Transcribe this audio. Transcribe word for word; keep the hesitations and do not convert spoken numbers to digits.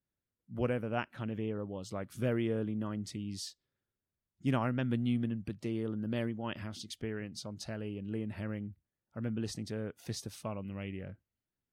whatever that kind of era was, like very early nineties. You know, I remember Newman and Baddiel and the Mary Whitehouse Experience on telly and Lee and Herring. I remember listening to Fist of Fun on the radio.